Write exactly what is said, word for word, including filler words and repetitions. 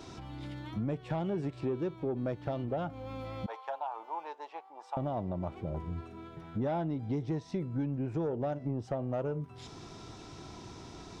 mekanı zikredip o mekanda mekana hulul edecek insanı anlamak lazım. Yani gecesi gündüzü olan insanların